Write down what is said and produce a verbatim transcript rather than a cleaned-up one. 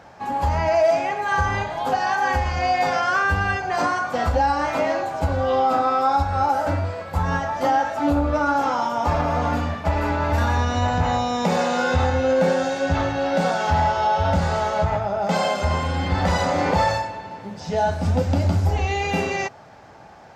Just when you see